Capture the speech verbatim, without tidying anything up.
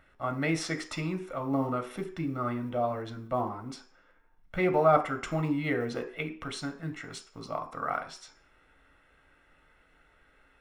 On May sixteenth, a loan of fifty million dollars in bonds, payable after twenty years at eight percent interest, was authorized.